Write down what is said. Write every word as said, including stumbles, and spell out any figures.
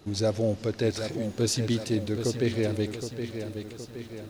Nous avons peut-être une possibilité de coopérer avec